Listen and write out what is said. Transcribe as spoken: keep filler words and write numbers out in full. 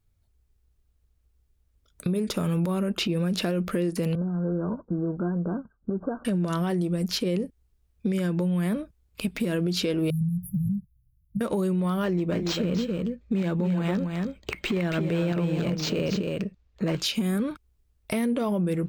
Milton Obote otiyo macalo president me aryo i Uganda nochako i mwaka alip acel mia abongwen ki pyera abicel wiye acel. Ne o i mwaka alip acel mia abongwen ki pyera abiro wiye acel. Lacen en dok obedo